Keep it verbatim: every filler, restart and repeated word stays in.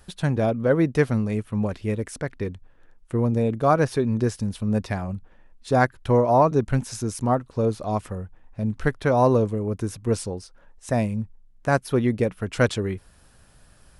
This turned out very differently from what he had expected, for when they had got a certain distance from the town, Jack tore all the princess's smart clothes off her and pricked her all over with his bristles, saying, "That's what you get for treachery."